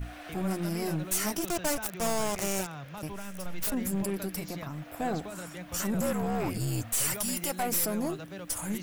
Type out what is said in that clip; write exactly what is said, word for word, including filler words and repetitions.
보면은 자기 개발자에 큰 분들도 되게 많고 반대로 이 자기 개발서는 절대